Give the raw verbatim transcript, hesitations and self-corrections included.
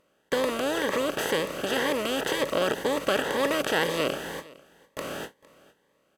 तो मूल रूप से यह नीचे और ऊपर होना चाहिए।